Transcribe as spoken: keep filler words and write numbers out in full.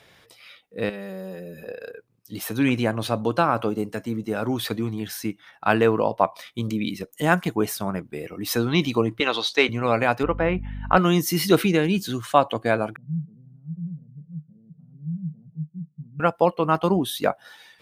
Ehm, gli Stati Uniti hanno sabotato i tentativi della Russia di unirsi all'Europa in divise e anche questo non è vero. Gli Stati Uniti, con il pieno sostegno dei loro alleati europei, hanno insistito fin dall'inizio sul fatto che allargamento il rapporto NATO-Russia.